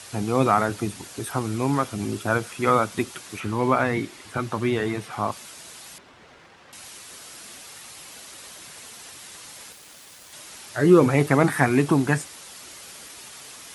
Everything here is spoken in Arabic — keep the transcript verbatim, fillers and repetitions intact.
عشان يقعد على الفيسبوك، يصحى من النوم عشان مش عارف يقعد على التيك توك، مش اللي هو بقى ي- انسان طبيعي يصحى. ايوه، ما هي كمان خليته مكسل.